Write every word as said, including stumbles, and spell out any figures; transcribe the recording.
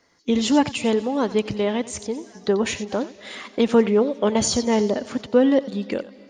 Il joue actuellement avec les Redskins de Washington, évoluant en National Football League.